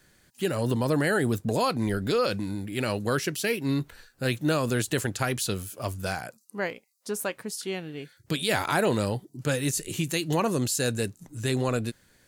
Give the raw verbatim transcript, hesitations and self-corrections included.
you know, the Mother Mary with blood and you're good and, you know, worship Satan. Like, no, there's different types of, of that. Right. Just like Christianity. But yeah, I don't know. But it's he. They, one of them said that they wanted to